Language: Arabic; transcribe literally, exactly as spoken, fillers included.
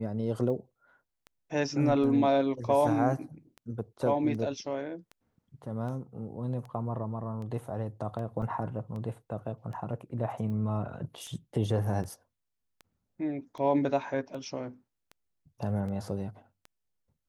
يعني يغلو بحيث إن الم- ال- القوام الدفاعات بت... القوام يتقل بت... شوية. تمام، ونبقى مرة مرة نضيف عليه الدقيق ونحرك، نضيف الدقيق ونحرك إلى حين ما تج- تجهز. مم، القوام بتاعها يتقل شوية. تمام يا صديقي.